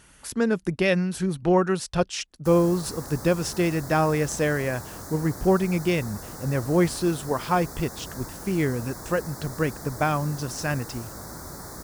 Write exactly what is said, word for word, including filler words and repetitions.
Spokesmen of the Gens whose borders touched those of the devastated Dalias area were reporting again, and their voices were high-pitched with fear that threatened to break the bounds of sanity.